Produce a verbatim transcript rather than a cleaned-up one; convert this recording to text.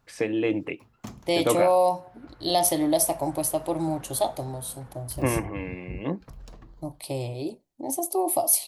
Excelente. De Te toca. hecho, la célula está compuesta por muchos átomos, entonces, Ujú. ok, esa estuvo fácil.